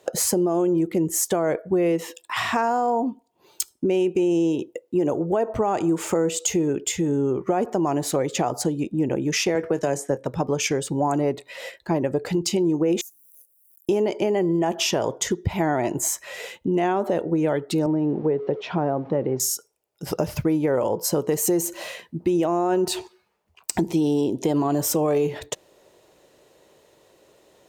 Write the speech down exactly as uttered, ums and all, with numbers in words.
Simone, you can start with how maybe, you know, what brought you first to to write The Montessori Child? So, you, you know, you shared with us that the publishers wanted kind of a continuation. In, in a nutshell, to parents, now that we are dealing with a child that is a three-year-old, so this is beyond the, the Montessori